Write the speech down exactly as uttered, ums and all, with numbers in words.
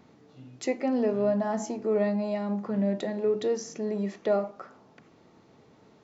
Chicken Liver Nasi Goreng Ayam Kunyit and Lotus Leaf Duck